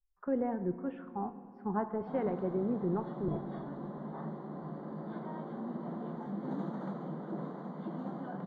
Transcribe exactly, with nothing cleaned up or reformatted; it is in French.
Scolaires de Cocherans sont rattachés à l'académie de Nancy-Metz.